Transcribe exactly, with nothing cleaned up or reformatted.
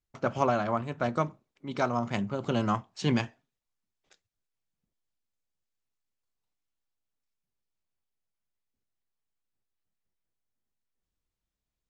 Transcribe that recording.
แต่พอหลายๆวันขึ้นไปก็มีการวางแผนเพิ่มขึ้นแล้วเนาะใช่ไหม